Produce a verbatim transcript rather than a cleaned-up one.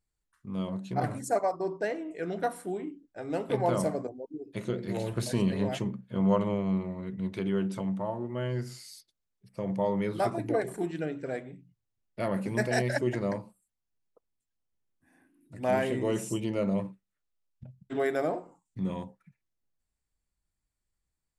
Não, aqui Aqui em não. Salvador tem, eu nunca fui. Não que eu moro em Então, Salvador, eu moro é que, é que tipo longe, mas assim, a tem gente, lá. eu moro no, no interior de São Paulo, mas São Paulo mesmo fica Nada um que o pouco. iFood não entregue. Ah, mas aqui não tem iFood, não. Aqui não chegou Mas iFood ainda, não. chegou ainda não? Não.